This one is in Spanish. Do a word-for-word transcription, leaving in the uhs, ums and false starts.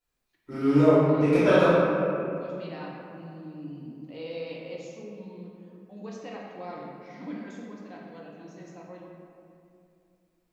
No, ¿de qué trata? Pues mira, mm, eh, es un, un western actual. Bueno, no es un western actual, al final se desarrolla